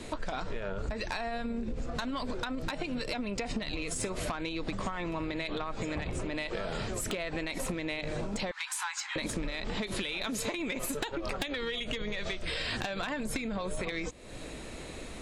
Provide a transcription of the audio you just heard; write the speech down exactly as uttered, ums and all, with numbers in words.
Fucker. Yeah. I, um, I'm not. I'm, I think. That, I mean, definitely, it's still funny. You'll be crying one minute, laughing the next minute, yeah. scared the next minute, terribly excited the next minute. Hopefully, I'm saying this. I'm kind of really giving it a big. Um, I haven't seen the whole series.